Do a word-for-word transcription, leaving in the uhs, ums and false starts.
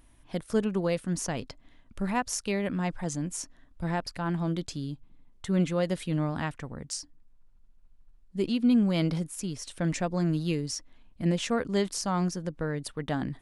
had flitted away from sight, perhaps scared at my presence, perhaps gone home to tea, to enjoy the funeral afterwards. The evening wind had ceased from troubling the yews, and the short-lived songs of the birds were done.